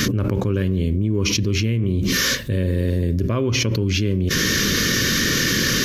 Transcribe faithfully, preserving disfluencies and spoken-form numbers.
na pokolenie, miłość do ziemi, dbałość o tą ziemię.